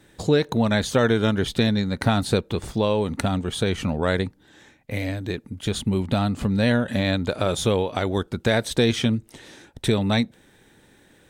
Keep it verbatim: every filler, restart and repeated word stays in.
click when I started understanding the concept of flow and conversational writing, and it just moved on from there. And uh, so I worked at that station till night